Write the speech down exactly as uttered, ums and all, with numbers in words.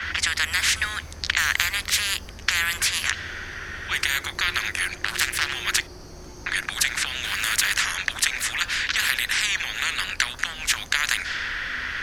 叫做 National Energy Guarantee 啊，為嘅國家能源保證方案或者能源保證方案啦，就係擔保政府咧一系列希望咧能夠幫助家庭。